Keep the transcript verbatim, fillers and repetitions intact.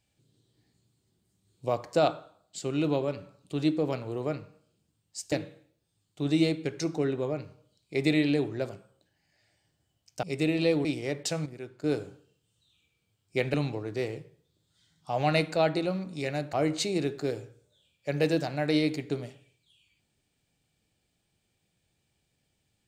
வக்தா சொல்லுபவன், துதிப்பவன் ஒருவன். ஸ்தன் துதியை பெற்றுக்கொள்பவன், எதிரிலே உள்ளவன். எதிரிலே ஏற்றம் இருக்கு என்றும் பொழுதே அவனை காட்டிலும் எனக்கு ஆட்சி இருக்கு என்றது தன்னடையே கிட்டுமே.